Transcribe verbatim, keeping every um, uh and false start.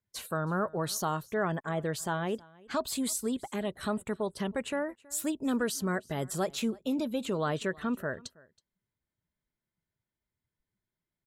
firmer or softer on either side, helps you sleep at a comfortable temperature, Sleep Number smart beds let you individualize your comfort.